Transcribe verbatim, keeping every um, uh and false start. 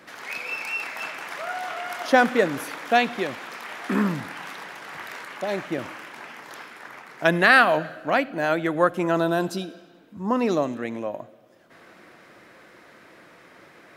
Champions, thank you. Thank you. And now, right now, you're working on an anti-money laundering law.